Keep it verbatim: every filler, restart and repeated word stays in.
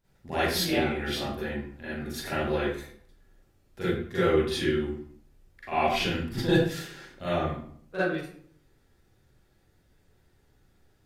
life skiing yeah. or something, and it's kind of like the go-to option. um, That'd be